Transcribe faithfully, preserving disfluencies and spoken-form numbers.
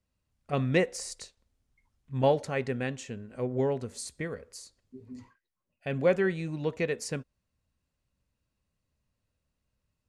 amidst multi-dimension, a world of spirits. Mm-hmm. And whether you look at it simply